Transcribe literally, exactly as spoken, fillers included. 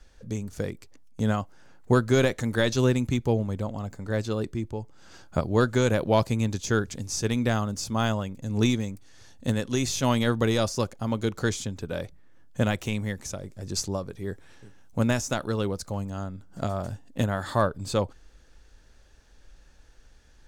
being fake. You know, we're good at congratulating people when we don't want to congratulate people. Uh, we're good at walking into church and sitting down and smiling and leaving and at least showing everybody else, look, I'm a good Christian today. And I came here because I, I just love it here. When that's not really what's going on uh, in our heart. And so